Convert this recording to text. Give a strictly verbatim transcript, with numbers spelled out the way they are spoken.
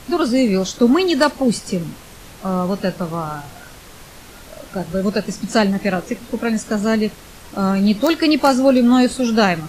который заявил, что мы не допустим э, вот этого, как бы, вот этой специальной операции, как вы правильно сказали, э, не только не позволим, но и осуждаем.